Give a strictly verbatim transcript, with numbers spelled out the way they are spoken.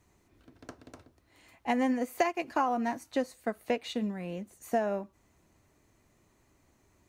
And then the second column, that's just for fiction reads. So